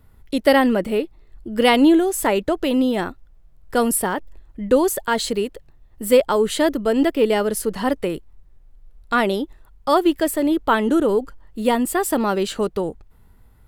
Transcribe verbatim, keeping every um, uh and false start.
इतरांमध्ये ग्रॅन्युलोसाइटोपेनिया कंसात डोस आश्रित जे औषध बंद केल्यावर सुधारते आणि अविकसनी पांडुरोग यांचा समावेश होतो.